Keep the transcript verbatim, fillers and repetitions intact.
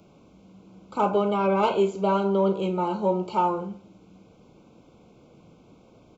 Carbonara is well known in my hometown